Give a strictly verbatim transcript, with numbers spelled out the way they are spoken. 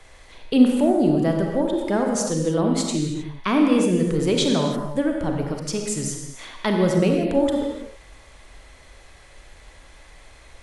Inform you that the Port of Galveston belongs to and is in the possession of the Republic of Texas and was made a port of